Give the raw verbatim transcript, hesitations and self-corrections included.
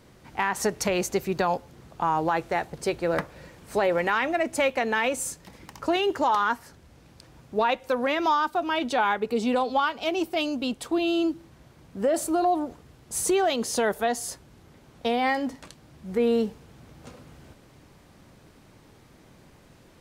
acid taste if you don't uh, like that particular flavor. Now I'm going to take a nice clean cloth, wipe the rim off of my jar because you don't want anything between this little sealing surface and the